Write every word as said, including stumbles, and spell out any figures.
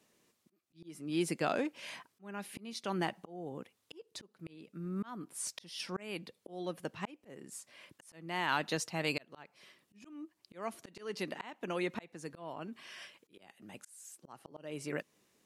years and years ago. When I finished on that board, it took me months to shred all of the papers. So now just having it like, zoom, you're off the Diligent app and all your papers are gone. Yeah, it makes life a lot easier.